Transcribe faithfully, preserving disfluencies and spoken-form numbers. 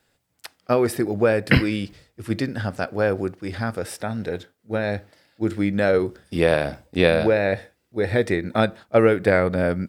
I always think, well, where do we, if we didn't have that, where would we have a standard? Where would we know yeah, yeah. where we're heading? I, I wrote down um,